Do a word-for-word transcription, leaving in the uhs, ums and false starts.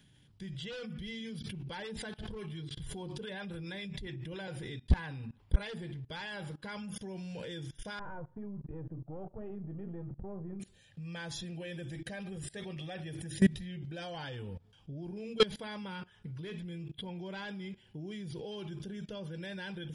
The G M B used to buy such produce for three hundred ninety dollars a ton. Private buyers come from as far afield as Gokwe in the Midland Province, Masvingo in the country's second largest city, Bulawayo. Urungwe farmer Gledman Tongorani, who is owed three thousand nine hundred